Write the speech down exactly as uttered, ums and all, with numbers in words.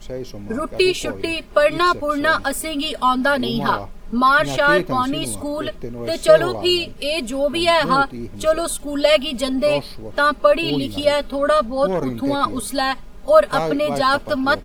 रुट्टी शुट्टी पढ़ना पुढ़ना असेंगी आंदा नहीं हा। मार शार पानी स्कूल ते चलो भी ए जो भी है हा, चलो स्कूलै गी जंदे तां पढ़ी लिखियै थोड़ा बहुत उत्थुआं उसलै और अपने जागत मत